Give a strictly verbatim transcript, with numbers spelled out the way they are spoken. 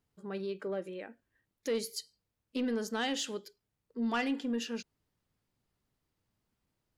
в моей голове. То есть, именно, знаешь, вот маленькими шажками.